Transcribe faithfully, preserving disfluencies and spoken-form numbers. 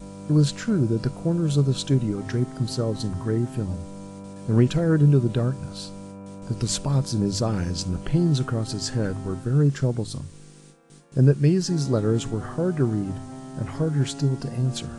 It was true that the corners of the studio draped themselves in gray film and retired into the darkness, that the spots in his eyes and the pains across his head were very troublesome, and that Maisie's letters were hard to read and harder still to answer.